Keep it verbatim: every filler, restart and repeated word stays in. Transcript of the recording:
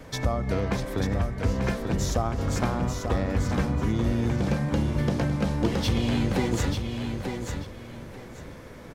Stardust flare and socks half gas and green with Jeeves.